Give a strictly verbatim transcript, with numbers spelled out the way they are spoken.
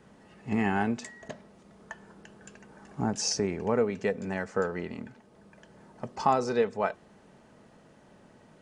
And let's see, what are we getting there for a reading? A positive what?